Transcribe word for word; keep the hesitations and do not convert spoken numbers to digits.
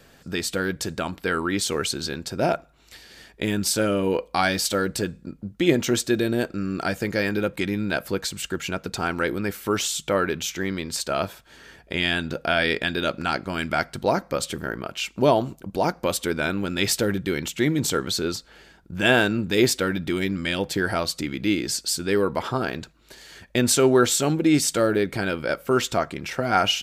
they started to dump their resources into that. And so I started to be interested in it, and I think I ended up getting a Netflix subscription at the time, right when they first started streaming stuff, and I ended up not going back to Blockbuster very much. Well, Blockbuster then, when they started doing streaming services, then they started doing mail to your house D V Ds, so they were behind. And so where somebody started kind of at first talking trash,